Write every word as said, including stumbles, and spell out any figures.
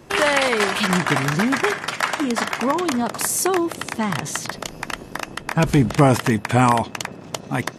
Can you believe it? He is growing up so fast. Happy birthday, pal. I